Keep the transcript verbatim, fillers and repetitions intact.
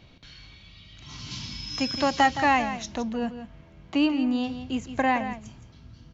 Ты кто такая, чтобы ты мне исправить?